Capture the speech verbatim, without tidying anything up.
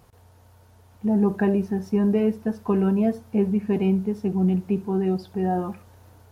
La localización de estas colonias es diferente según el tipo de hospedador.